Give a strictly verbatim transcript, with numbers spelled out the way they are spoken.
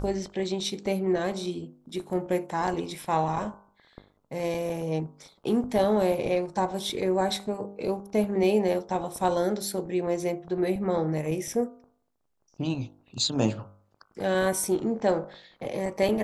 coisas para a gente terminar de, de completar ali, de falar. É, então, é, é, eu tava, eu acho que eu, eu terminei, né? Eu estava falando sobre um exemplo do meu irmão, não era isso? Sim, isso mesmo. Ah, sim. Então, é é até